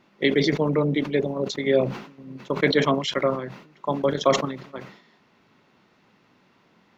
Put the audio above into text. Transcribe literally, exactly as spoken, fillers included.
এই বেশি phone tone টিপলে তোমার হচ্ছে গিয়া চোখের যে সমস্যাটা হয়, কম বয়সে চশমা নিতে হয়।